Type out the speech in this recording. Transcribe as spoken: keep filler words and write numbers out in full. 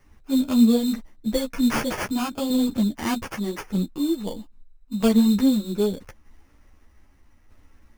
In England, they consist not only in abstinence from evil, but in doing good.